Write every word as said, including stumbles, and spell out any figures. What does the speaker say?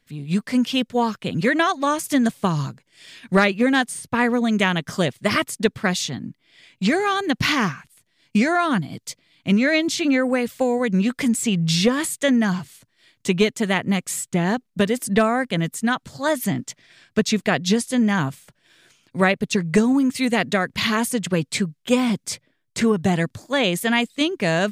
you. You can keep walking. You're not lost in the fog, right? You're not spiraling down a cliff. That's depression. You're on the path. You're on it, and you're inching your way forward, and you can see just enough to get to that next step, but it's dark and it's not pleasant, but you've got just enough, right? But you're going through that dark passageway to get to a better place. And I think of